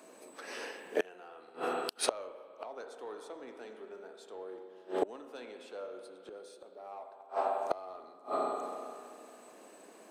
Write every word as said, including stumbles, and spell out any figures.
And um, so all that story, there's so many things within that story. One thing it shows is just about um,